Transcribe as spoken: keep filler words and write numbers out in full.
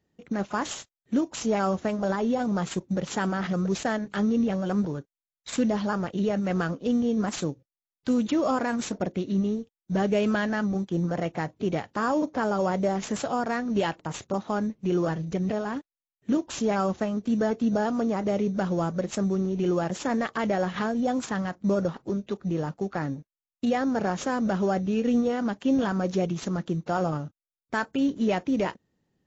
nafas, Lu Xiao Feng melayang masuk bersama hembusan angin yang lembut. Sudah lama ia memang ingin masuk. Tujuh orang seperti ini, bagaimana mungkin mereka tidak tahu kalau ada seseorang di atas pohon di luar jendela? Lu Xiao Feng tiba-tiba menyadari bahwa bersembunyi di luar sana adalah hal yang sangat bodoh untuk dilakukan. Ia merasa bahwa dirinya makin lama jadi semakin tolol. Tapi ia tidak